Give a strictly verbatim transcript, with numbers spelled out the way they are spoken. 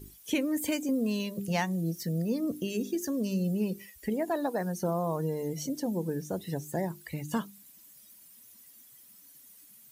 김세진님, 양미수님, 이희숙님이 들려달라고 하면서 네, 신청곡을 써주셨어요. 그래서